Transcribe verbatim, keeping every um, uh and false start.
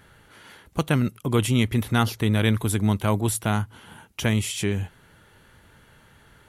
Potem o godzinie piętnastej na rynku Zygmunta Augusta część